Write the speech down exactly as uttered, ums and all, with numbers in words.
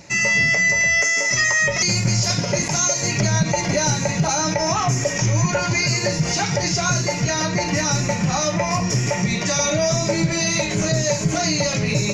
शक्तिशाली ज्ञान ध्यान धामो, शूरवीर शक्तिशाली ज्ञान ध्यान धामो, विचारो विवेक से संयमी